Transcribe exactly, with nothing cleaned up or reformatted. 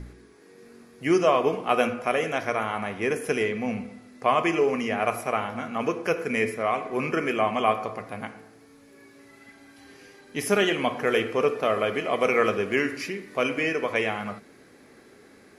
யூதாவும் அதன் தலைநகரான எருசலேமும் பாபிலோனிய அரசரான நபுக்கத்நேசரால் ஒன்றுமில்லாமல் ஆக்கப்பட்டன. இஸ்ரேல் மக்களை பொறுத்த அளவில் அவர்களது வீழ்ச்சி பல்வேறு வகையான